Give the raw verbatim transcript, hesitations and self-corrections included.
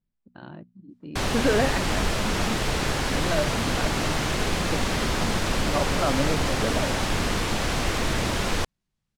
Đó, thì thực sự đấy anh anh anh là nó cũng là một cái rất là